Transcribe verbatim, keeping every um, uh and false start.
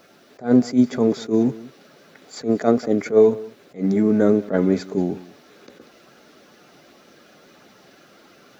Tan Si Chong Su, Sengkang Central and Yu Neng Primary School.